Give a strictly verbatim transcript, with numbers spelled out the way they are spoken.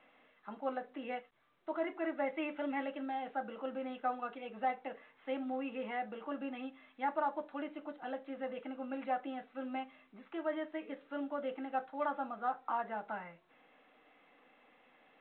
हमको लगती है। तो करीब करीब वैसे ही फिल्म है, लेकिन मैं ऐसा बिल्कुल भी नहीं कहूँगा कि एग्जैक्ट सेम मूवी ही है, बिल्कुल भी नहीं। यहाँ पर आपको थोड़ी सी कुछ अलग चीज़ें देखने को मिल जाती हैं इस फिल्म में, जिसकी वजह से इस फिल्म को देखने का थोड़ा सा मज़ा आ जाता है।